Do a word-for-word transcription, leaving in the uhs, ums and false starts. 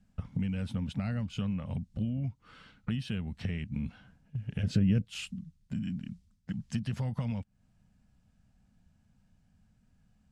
Men altså, når man snakker om sådan at bruge rigsadvokaten, altså, jeg, det, det, det forekommer